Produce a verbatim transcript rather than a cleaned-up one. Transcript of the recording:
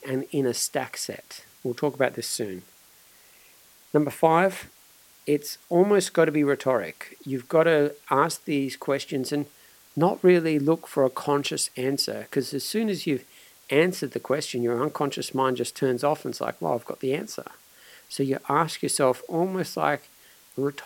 and inner stack set. We'll talk about this soon. Number five, it's almost got to be rhetoric. You've got to ask these questions and not really look for a conscious answer, because as soon as you've answered the question, your unconscious mind just turns off and it's like, well, I've got the answer. So you ask yourself almost like a